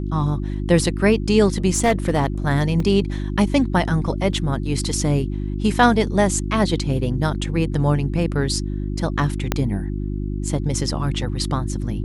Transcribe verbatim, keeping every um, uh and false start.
Ah, there's a great deal to be said for that plan. Indeed, I think my Uncle Edgemont used to say he found it less agitating not to read the morning papers till after dinner," said Missus Archer responsively.